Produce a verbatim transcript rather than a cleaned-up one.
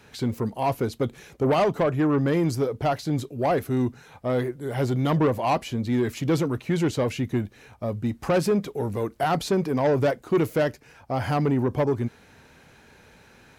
from office. But the wild card here remains the Paxton's wife, who uh, has a number of options. Either if she doesn't recuse herself, she could uh, be present or vote absent, and all of that could affect uh, how many Republicans